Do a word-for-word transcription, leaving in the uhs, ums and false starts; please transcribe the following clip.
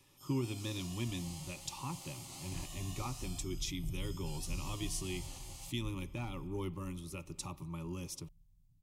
who are the men and women that taught them and, and got them to achieve their goals. And obviously, feeling like that, Roy Burns was at the top of my list of